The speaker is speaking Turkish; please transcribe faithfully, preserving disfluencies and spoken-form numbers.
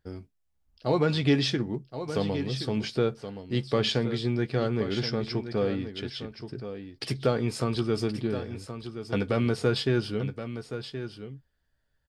Evet. Ama bence gelişir bu zamanla. Sonuçta ilk başlangıcındaki haline göre şu an çok daha iyi ChatGPT. Bir tık daha insancıl yazabiliyor yani. Hani ben mesela şey yazıyorum.